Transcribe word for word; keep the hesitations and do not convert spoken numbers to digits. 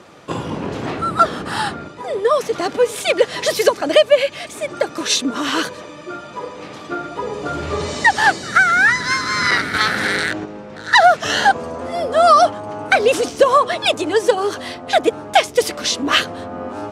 Non, c'est impossible. Je suis en train de rêver. C'est un cauchemar. Non! Allez-vous-en, les dinosaures! Je déteste ce cauchemar!